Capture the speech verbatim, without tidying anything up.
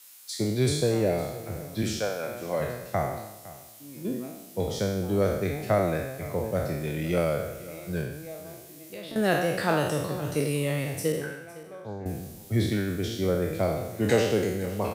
skulle du säga att du känner att du har ett kall? Mm. Och känner du att det kallet är kopplat till det du gör nu? Jag känner att det kallet är kopplat till det jag gör hela tiden. Och hur skulle du beskriva det kallet? Du kanske tänker mer makt.